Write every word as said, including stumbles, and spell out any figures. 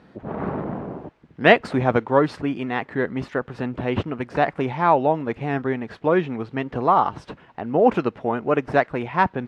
Next, we have a grossly inaccurate misrepresentation of exactly how long the Cambrian explosion was meant to last, and more to the point, what exactly happened